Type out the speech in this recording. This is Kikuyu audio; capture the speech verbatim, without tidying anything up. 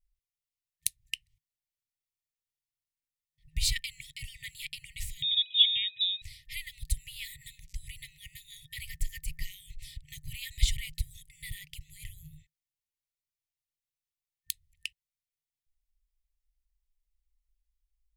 Bisha eno ironania ino ni hari na mutumia na muthuri na mwana wao ari gatagati kao na kuria macoretwo na rangi mwiru.